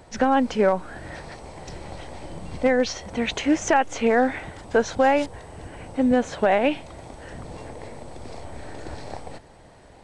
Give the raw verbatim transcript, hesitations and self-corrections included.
is gone too. There's there's two sets here, this way and this way.